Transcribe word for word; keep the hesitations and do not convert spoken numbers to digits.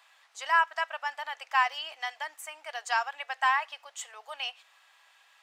जिला आपदा प्रबंधन अधिकारी नंदन सिंह रजावर ने बताया कि कुछ लोगों ने